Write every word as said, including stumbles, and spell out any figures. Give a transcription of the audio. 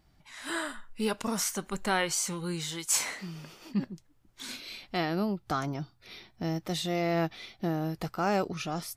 Я просто пытаюсь выжить. Э, ну, Таня, это же э, такая ужасная